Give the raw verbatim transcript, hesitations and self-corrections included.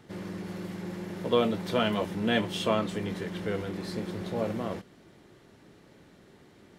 Although in the time of the name of science we need to experiment these things and try them out.